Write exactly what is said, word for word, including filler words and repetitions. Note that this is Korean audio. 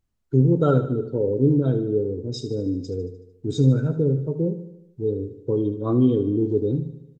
그보다 그 더 어린 나이에 사실은 이제 우승을 하게 하고, 예, 거의 왕위에 오르게 된